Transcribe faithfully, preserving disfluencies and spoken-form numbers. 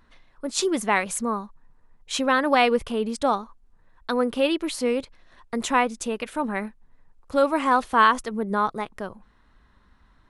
When she was very small, she ran away with Katie's doll, and when Katie pursued and tried to take it from her, Clover held fast and would not let go.